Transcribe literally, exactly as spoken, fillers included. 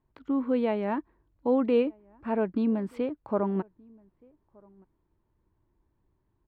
त्रुहैयाया औडे, भारतनि मोनसे खरंमा।